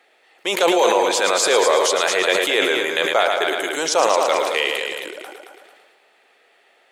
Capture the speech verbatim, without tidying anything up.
minkä luonnollisena seurauksena heidän kielellinen päättelykykynsä on alkanut heikentyä.